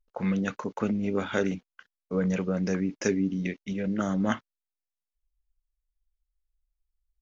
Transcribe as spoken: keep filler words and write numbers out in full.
kumenya koko niba hari Abanyarwanda bitabiriye iyo nama